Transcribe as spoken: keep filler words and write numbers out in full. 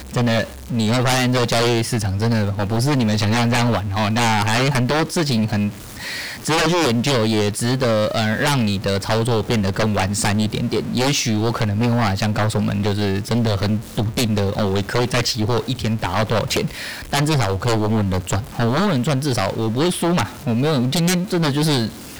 真的你会发现这个交易市场真的哦不是你们想象这样玩哦，那还很多事情很值得去研究，也值得呃让你的操作变得更完善一点点。也许我可能没有办法像高手们就是真的很笃定的哦，我可以在期货一天打到多少钱，但至少我可以稳稳的赚，哦稳稳赚，至少我不会输嘛。我没有今天真的就是